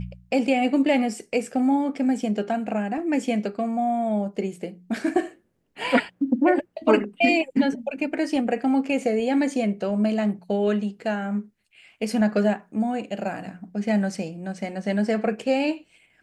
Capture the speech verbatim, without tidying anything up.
El día de mi cumpleaños es como que me siento tan rara, me siento como triste. Porque, Porque no sé por qué, pero siempre como que ese día me siento melancólica. Es una cosa muy rara. O sea, no sé, no sé, no sé, no sé por qué.